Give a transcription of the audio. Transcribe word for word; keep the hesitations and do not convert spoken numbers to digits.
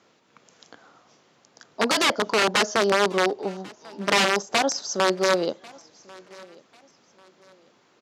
угадай какого бойца я выбрал в бравл старс в своей голове